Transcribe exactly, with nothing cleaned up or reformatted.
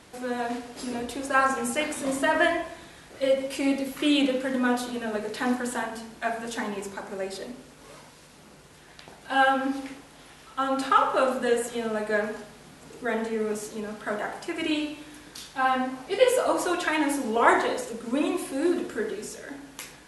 Uh, you know, two thousand six and seven, it could feed pretty much, you know, like a ten percent of the Chinese population. Um, on top of this, you know, like a grandiose, you know, productivity, um, it is also China's largest green food producer.